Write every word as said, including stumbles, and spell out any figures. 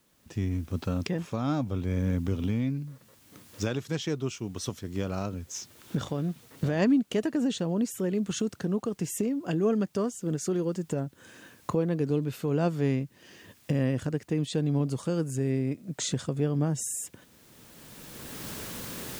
הייתי באותה תקופה, אבל ברלין, זה היה לפני שידעו שהוא בסוף יגיע לארץ. נכון. והיה מין קטע כזה שהמון ישראלים פשוט קנו כרטיסים, עלו על מטוס ונסו לראות את הכהן הגדול בפעולה, ואחד הקטעים שאני מאוד זוכרת זה כשחביר מס